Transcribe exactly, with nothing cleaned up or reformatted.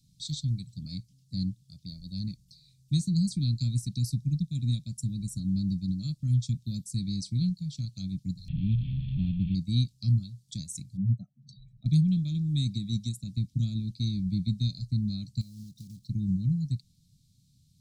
ශිෂ්‍යංගයට තමයි දැන් අපේ අවධානය. මේ සඳහා ශ්‍රී ලංකාවේ සිට සුපුරුදු පරිදි අපත් සමග සම්බන්ධ වෙනවා ප්‍රංශ පුවත් සේවයේ ශ්‍රී ලංකා ශාඛාවේ ප්‍රධානී මාධ්‍යවේදී අමල් ජයසිංහ මහතා. අපි එහෙනම් බලමු මේ ගෙවි ගිය සතිය පුරා ලෝකයේ විවිධ අතින් වාර්තා වුණු තොරතුරු මොනවද